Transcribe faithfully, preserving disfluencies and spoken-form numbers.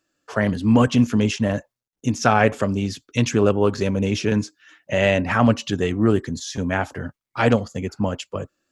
cram as much information at, inside from these entry-level examinations, and how much do they really consume after? I don't think it's much, but